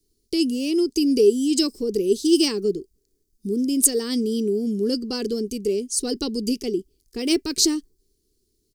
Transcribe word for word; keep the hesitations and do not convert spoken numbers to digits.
ಹೊಟ್ಟೆಗೇನು ತಿಂದೆ ಈಜೋಕ್ ಹೋದ್ರೆ ಹೀಗೆ ಆಗೋದು. ಮುಂದಿನ್ಸಲ ನೀನು ಮುಳುಗ್ಬಾರ್ದು ಅಂತಿದ್ರೆ ಸ್ವಲ್ಪ ಬುದ್ಧಿ ಕಲಿ, ಕಡೇ ಪಕ್ಷ